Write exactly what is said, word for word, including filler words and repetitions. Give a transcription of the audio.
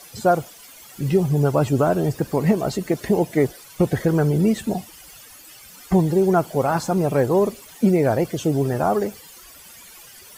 Dios no me va a ayudar en este problema, así que tengo que protegerme a mí mismo. Pondré una coraza a mi alrededor y negaré que soy vulnerable.